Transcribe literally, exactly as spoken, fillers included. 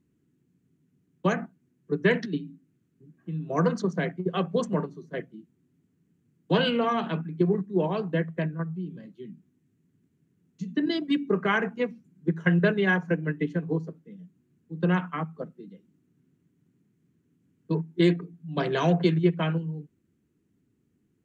But presently, in modern society or postmodern society, one law applicable to all that cannot be imagined. जितने भी प्रकार के विखंडन या फ्रेगमेंटेशन हो सकते हैं, उतना आप करते जाइए. तो एक महिलाओं के लिए कानून हो,